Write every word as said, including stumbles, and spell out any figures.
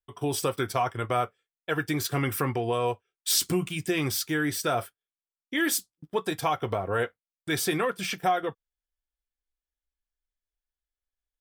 the cool stuff they're talking about. Everything's coming from below. Spooky things, scary stuff. Here's what they talk about, right? They say north of Chicago.